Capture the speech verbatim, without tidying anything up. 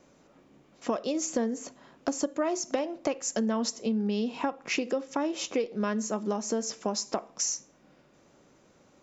For instance, a surprise bank tax announced in May helped trigger five straight months of losses for stocks.